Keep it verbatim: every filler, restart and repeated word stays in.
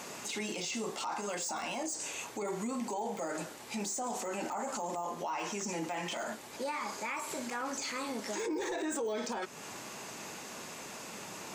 three issue of Popular Science, where Rube Goldberg himself wrote an article about why he's an inventor. Yeah, that's a long time ago. That is a long time.